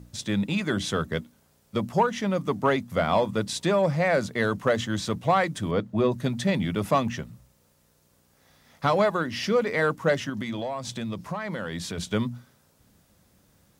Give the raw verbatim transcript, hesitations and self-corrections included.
In either circuit, the portion of the brake valve that still has air pressure supplied to it will continue to function. However, should air pressure be lost in the primary system,